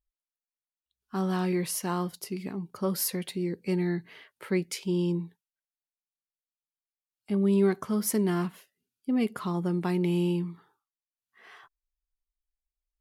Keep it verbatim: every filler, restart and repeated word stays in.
Allow yourself to come closer to your inner preteen. And when you are close enough, you may call them by name.